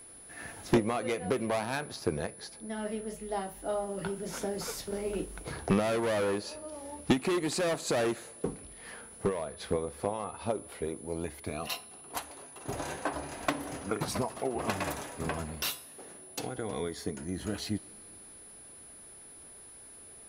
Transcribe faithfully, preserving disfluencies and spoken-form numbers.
So you might get bitten by a hamster next. No, he was love. Oh, he was so sweet. No worries. You keep yourself safe. Right, well the fire hopefully will lift out. But it's not all... Oh, blimey. Why do I always think these rescue...